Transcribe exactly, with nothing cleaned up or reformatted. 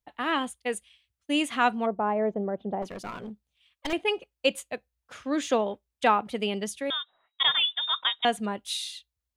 asked is please have more buyers and merchandisers on. And I think it's a crucial job to the industry as much